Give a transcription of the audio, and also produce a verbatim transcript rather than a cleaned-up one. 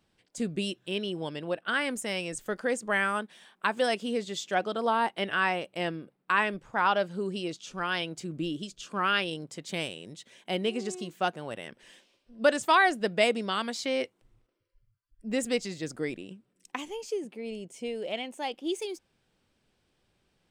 to beat any woman. What I am saying is for Chris Brown, I feel like he has just struggled a lot, and I am I am proud of who he is trying to be. He's trying to change, and niggas just keep fucking with him. But as far as the baby mama shit, this bitch is just greedy. I think she's greedy too, and it's like he seems